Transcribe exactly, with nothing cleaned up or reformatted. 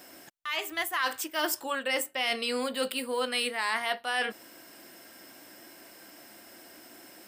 guys मैं साक्षी का school dress पहनी हूँ जो कि हो नहीं रहा है, पर